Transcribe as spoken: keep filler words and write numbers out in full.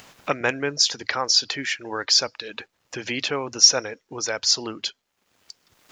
Amendments to the Constitution were accepted; the veto of the Senate was absolute.